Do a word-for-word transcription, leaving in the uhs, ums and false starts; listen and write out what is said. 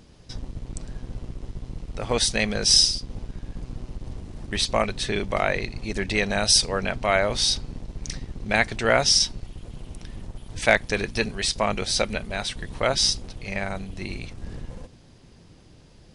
The host name is responded to by either D N S or NetBIOS. M A C address, the fact that it didn't respond to a subnet mask request, and the